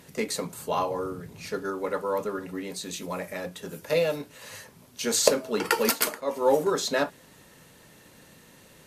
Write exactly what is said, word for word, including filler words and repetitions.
Take some flour and sugar, whatever other ingredients is you want to add to the pan. Just simply place the cover over, snap.